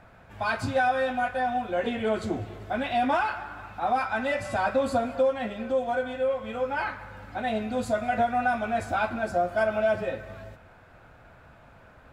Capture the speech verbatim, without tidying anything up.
પાછી આવે એ માટે હું લડી રહ્યો છું અને એમાં આવા અનેક સાધુ સંતો અને હિન્દુ વરવીરો વીરોના અને હિન્દુ સંગઠનોના મને સાથ ને સહકાર મળ્યા છે।